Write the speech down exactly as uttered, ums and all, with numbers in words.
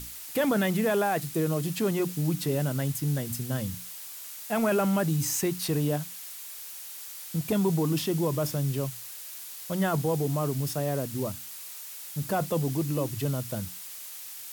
Kemgbe Nigeria laghachitere n'ọchịchị onye kwuo uche ya na nineteen ninety-nine, enweela mmadụ ise chịrị ya. Nke mbụ bụ Olusegun Obasanjo, onye abụọ bụ Umaru Musa Yar'Adua, nke atọ bụ Goodluck Jonathan.